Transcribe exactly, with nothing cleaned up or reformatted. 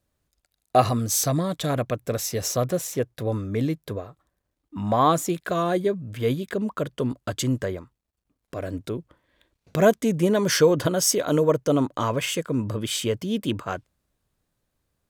अहं समाचारपत्रस्य सदस्यत्वं मिलित्वा मासिकायव्ययिकं कर्तुम् अचिन्तयम्, परन्तु प्रतिदिनं शोधनस्य अनुवर्तनं आवश्यकं भविष्यतीति भाति।